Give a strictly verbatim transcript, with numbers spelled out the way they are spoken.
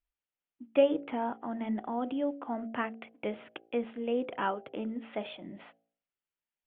Data on an audio compact disc is laid out in sessions.